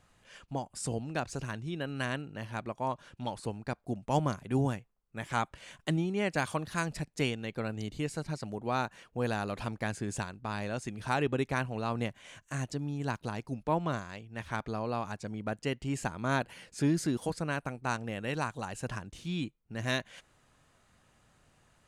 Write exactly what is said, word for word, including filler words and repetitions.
เหมาะสมกับสถานที่นั้นๆนะครับแล้วก็เหมาะสมกับกลุ่มเป้าหมายด้วยนะครับอันนี้เนี่ยจะค่อนข้างชัดเจนในกรณีที่ถ้าสมมติว่าเวลาเราทำการสื่อสารไปแล้วสินค้าหรือบริการของเราเนี่ยอาจจะมีหลากหลายกลุ่มเป้าหมายนะครับแล้วเราอาจจะมีบัดเจ็ตที่สามารถซื้อสื่อโฆษณาต่างๆเนี่ยได้หลากหลายสถานที่นะฮะ